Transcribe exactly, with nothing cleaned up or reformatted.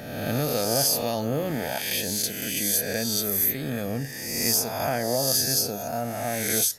less well-known reaction to produce benzophenone is the pyrolysis of anhydrous